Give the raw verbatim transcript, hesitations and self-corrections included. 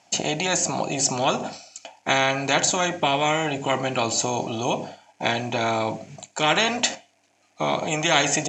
area is small, is small and that's why power requirement also low, and uh, current uh, in the I C